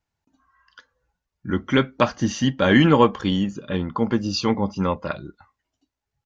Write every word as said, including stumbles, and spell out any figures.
Le club participe à une reprise à une compétition continentale.